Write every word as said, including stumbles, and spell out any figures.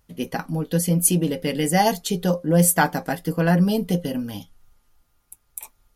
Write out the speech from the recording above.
Molto sensibile per l'esercito, lo è stata particolarmente per me.